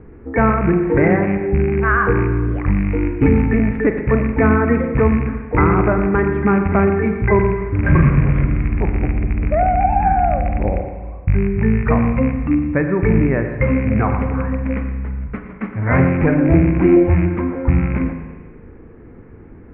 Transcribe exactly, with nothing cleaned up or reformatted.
Damen fährt, ich bin fit und gar nicht dumm, aber manchmal fall ich um. Oh. Komm, versuchen wir es nochmal. Reite mit mir